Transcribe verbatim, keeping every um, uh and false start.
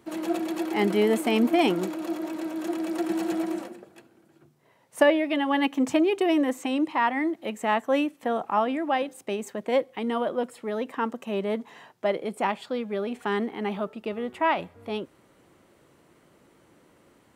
and do the same thing. So you're going to want to continue doing the same pattern exactly, fill all your white space with it. I know it looks really complicated, but it's actually really fun, and I hope you give it a try. Thanks.